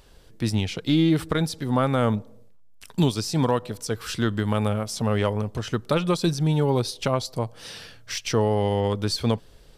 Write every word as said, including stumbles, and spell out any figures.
пізніше. І, в принципі, в мене, ну, за сім років цих в шлюбі в мене саме уявлення про шлюб теж досить змінювалось часто, що десь воно